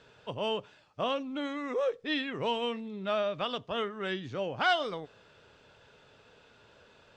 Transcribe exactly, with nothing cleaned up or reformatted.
Oh, a new hero, Valparaiso. Hello.